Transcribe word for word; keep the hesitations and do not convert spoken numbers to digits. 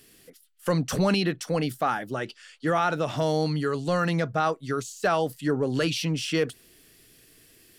from twenty to twenty-five. Like you're out of the home, you're learning about yourself, your relationships.